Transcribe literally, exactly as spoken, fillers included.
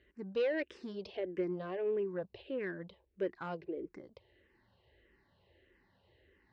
The barricade had been not only repaired, but augmented.